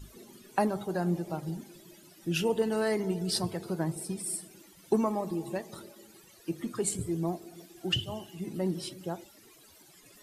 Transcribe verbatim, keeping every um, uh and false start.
à Notre-Dame de Paris, le jour de Noël mille huit cent quatre-vingt-six, au moment des vêpres, et plus précisément au chant du Magnificat.